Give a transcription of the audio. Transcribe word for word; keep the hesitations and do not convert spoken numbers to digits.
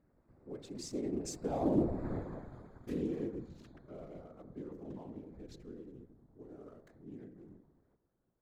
what you see in the spell is uh, a beautiful moment in history where a community